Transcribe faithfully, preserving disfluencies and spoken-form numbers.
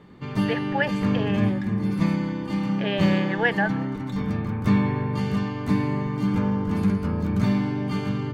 Después, eh, eh, bueno...